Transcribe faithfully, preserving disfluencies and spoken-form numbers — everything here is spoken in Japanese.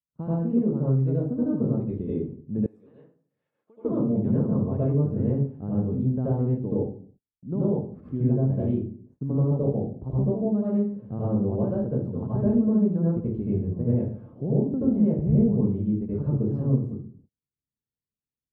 はじける感じが少なくなってきているんですよね。これはもう皆さん分かりますよね。あのインターネットの普及だったり、スマートフォン、パソコンがね、あの私たちの当たり前になってきているので、本当にね、ペンを握って書くチャンス